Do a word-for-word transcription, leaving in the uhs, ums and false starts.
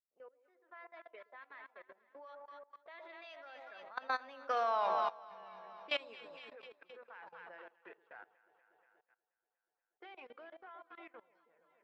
游戏是发在雪山嘛，写的多，但是那个什么呢？那个电影是不是发生在雪山？电影跟上是一种。